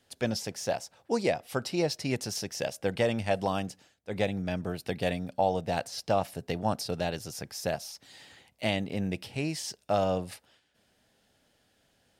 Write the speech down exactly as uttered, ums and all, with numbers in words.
It's been a success. Well, yeah, for T S T, it's a success. They're getting headlines, they're getting members, they're getting all of that stuff that they want, so that is a success. And in the case of